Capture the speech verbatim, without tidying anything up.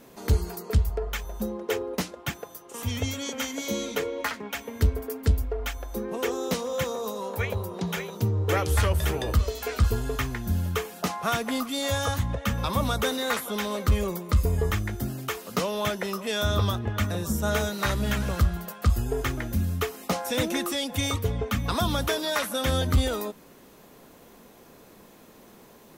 Rap software. Hagijia, I'm a Daniel Sumoju. I don't want Jinjama and San Amino. Tinky Tinky, I'm a Daniel Sumoju.